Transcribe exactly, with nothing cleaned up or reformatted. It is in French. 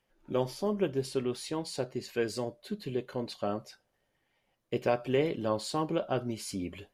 L'ensemble de solutions satisfaisant toutes les contraintes est appelé l'ensemble admissible.